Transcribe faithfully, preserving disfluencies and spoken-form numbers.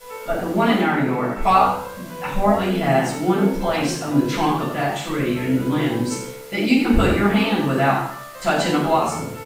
But the one in our yard hardly has one place on the trunk of that tree or in the limbs that you can put your hand without touching a blossom.